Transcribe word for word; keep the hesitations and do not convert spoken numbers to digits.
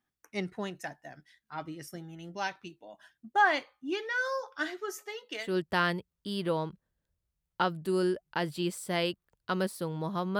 and points at them, obviously meaning black people. But, you know, I was thinking Sultan Irom, Abdul Aziz Sheikh, amasung Mohammed